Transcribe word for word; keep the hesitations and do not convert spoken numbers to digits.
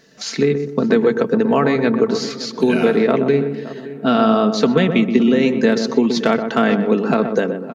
sleep when they wake up in the morning and go to s- school very early. Uh, so maybe delaying their school start time will help them.